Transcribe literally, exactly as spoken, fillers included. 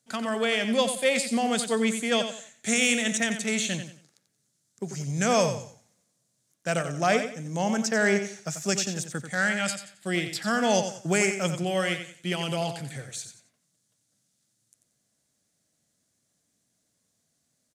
come our way, and we'll face moments where we feel pain and temptation. But we know that our light and momentary affliction is preparing us for eternal weight of glory beyond all comparison.